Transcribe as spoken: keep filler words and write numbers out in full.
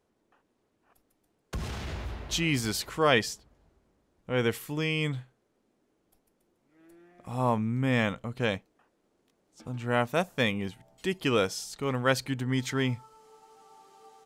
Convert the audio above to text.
Jesus Christ. Alright, they're fleeing. Oh, man. Okay. Let's undraft. That thing is ridiculous. Let's go and rescue Dimitri.